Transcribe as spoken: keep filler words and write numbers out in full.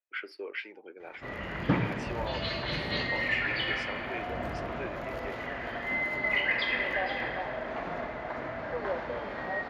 不是所有事情都会跟他说，希望保持一个相对的相对的边界。